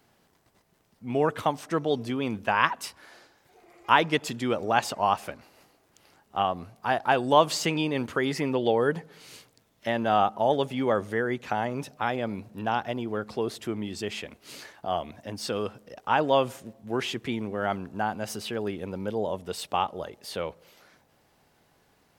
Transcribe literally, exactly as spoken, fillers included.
more comfortable doing that, I get to do it less often. Um, I, I love singing and praising the Lord, and uh, all of you are very kind. I am not anywhere close to a musician, um, and so I love worshiping where I'm not necessarily in the middle of the spotlight. So